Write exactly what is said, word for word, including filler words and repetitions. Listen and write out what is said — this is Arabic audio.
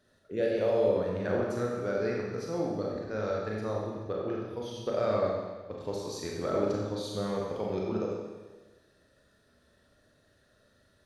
يعني آه، يعني هي أول سَنة بتبقى إعدادي هندسة، وبعد كده تاني سَنة على طول بتبقى أولى تخصُّص بقى باتخصّص، هي بتبقى أول سَنة تخصُّص اسمها طاقة م أولى طاقة